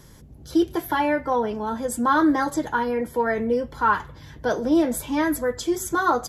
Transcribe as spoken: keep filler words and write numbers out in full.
keep the fire going while his mom melted iron for a new pot, but Liam's hands were too small